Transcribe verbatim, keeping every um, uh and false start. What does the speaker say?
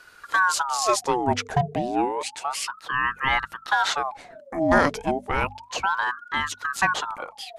This system, which could be used to secure gratification, are not, in fact, treated as consumption goods.